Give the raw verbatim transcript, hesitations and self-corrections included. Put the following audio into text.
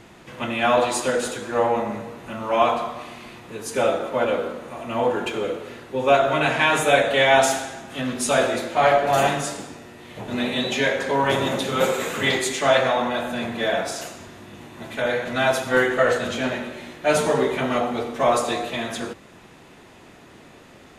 When the algae starts to grow and, and rot, it's got quite a, an odor to it. Well, that when it has that gas inside these pipelines, and they inject chlorine into it, it creates trihalomethane gas. Okay, and that's very carcinogenic. That's where we come up with prostate cancer.